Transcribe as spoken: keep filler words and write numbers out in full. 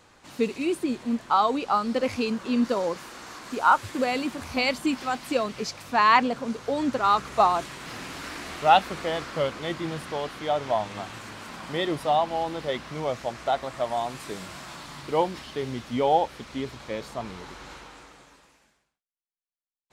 Für unsere und alle anderen Kinder im Dorf. Die aktuelle Verkehrssituation ist gefährlich und untragbar. Schwerverkehr gehört nicht in ein Dorf wie Aarwangen. Wir als Anwohner haben genug vom täglichen Wahnsinn. Darum stimme ich Ja für diese Verkehrssanierung.